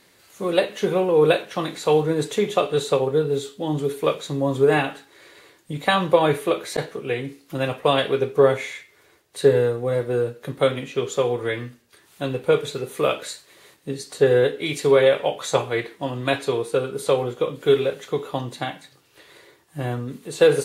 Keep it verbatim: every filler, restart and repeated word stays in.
For electrical or electronic soldering, there's two types of solder. There's ones with flux and ones without. You can buy flux separately and then apply it with a brush to whatever components you're soldering. And the purpose of the flux is to eat away at oxide on metal so that the solder's got good electrical contact. Um, it says the